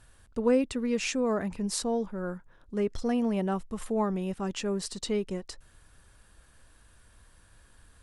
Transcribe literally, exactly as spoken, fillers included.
The way to reassure and console her lay plainly enough before me if I chose to take it.